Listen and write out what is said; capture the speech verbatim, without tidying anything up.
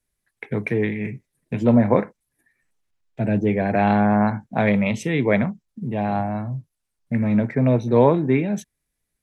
Creo que es lo mejor para llegar a, a Venecia y bueno, ya me imagino que unos dos días